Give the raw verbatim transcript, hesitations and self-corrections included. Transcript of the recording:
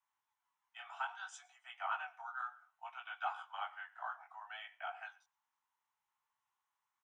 Im Handel sind die veganen Burger unter der Dachmarke Garden Gourmet erhältlich.